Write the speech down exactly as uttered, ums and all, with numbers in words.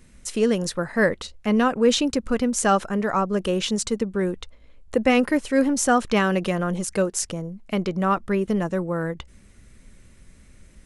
His feelings were hurt, and not wishing to put himself under obligations to the brute, the banker threw himself down again on his goatskin and did not breathe another word.